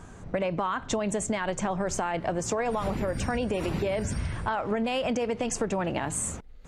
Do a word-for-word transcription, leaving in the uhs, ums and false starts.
Renee Bach joins us now to tell her side of the story, along with her attorney, David Gibbs. Uh, Renee and David, thanks for joining us.